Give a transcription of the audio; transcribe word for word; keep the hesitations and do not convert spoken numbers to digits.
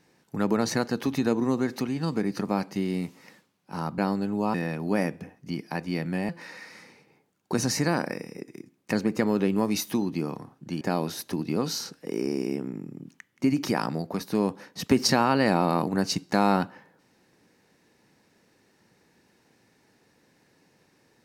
Una buona serata a tutti da Bruno Bertolino, ben ritrovati a Brown and White Web di A D M R. Questa sera eh, trasmettiamo dai nuovi studio di Taos Studios e mh, dedichiamo questo speciale a una città